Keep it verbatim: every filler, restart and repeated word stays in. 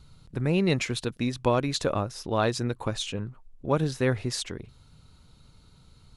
The main interest of these bodies to us lies in the question, what is their history?